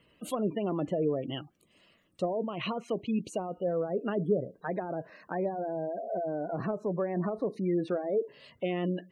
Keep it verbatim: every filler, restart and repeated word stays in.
Funny thing I'm going to tell you right now. To all my hustle peeps out there, right? And I get it. I got a, I got a, a, a hustle brand, Hustle Fuse, right? And